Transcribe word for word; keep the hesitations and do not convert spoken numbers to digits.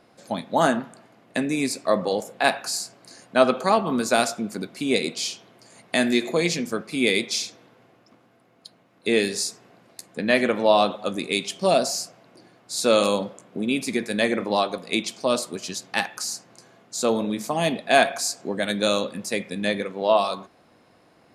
zero point one, and these are both x. Now the problem is asking for the pH, and the equation for pH is the negative log of the H plus, so we need to get the negative log of the H plus, which is x. So when we find x, we're going to go and take the negative log